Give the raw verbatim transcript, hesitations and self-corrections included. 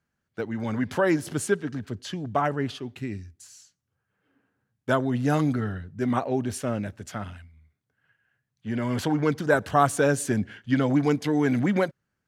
that we wanted. We prayed specifically for two biracial kids that were younger than my oldest son at the time. You know, and so we went through that process, and, you know, we went through and we went